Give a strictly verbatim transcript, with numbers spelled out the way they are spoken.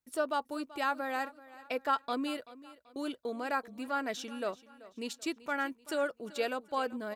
तिचो बापूय त्या वेळार एका अमीर उल उमराक दिवान आशिल्लो, निश्चीतपणान चड उंचेलो पद न्हय.